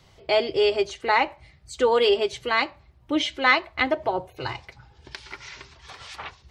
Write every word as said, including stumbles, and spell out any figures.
L A H flag, store A H flag, push flag and the pop flag.